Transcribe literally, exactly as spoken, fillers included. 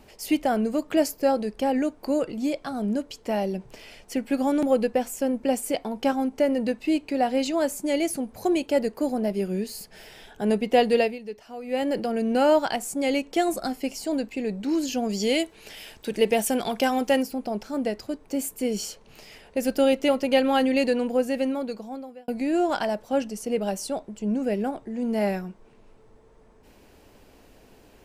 suite à un nouveau cluster de cas locaux liés à un hôpital. C'est le plus grand nombre de personnes placées en quarantaine depuis que la région a signalé son premier cas de coronavirus. Un hôpital de la ville de Taoyuan, dans le nord, a signalé quinze infections depuis le douze janvier. Toutes les personnes en quarantaine sont en train d'être testées. Les autorités ont également annulé de nombreux événements de grande envergure à l'approche des célébrations du Nouvel An lunaire.